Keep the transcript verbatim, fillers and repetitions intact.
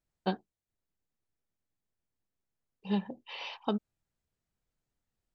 Ờ. Hôm